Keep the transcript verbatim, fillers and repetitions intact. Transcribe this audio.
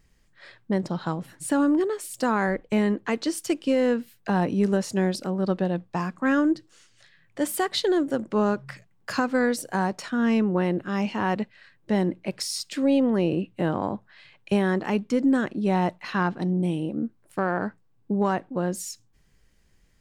mental health. So I'm going to start, and I just to give uh, you listeners a little bit of background. The section of the book covers a time when I had been extremely ill, and I did not yet have a name for what was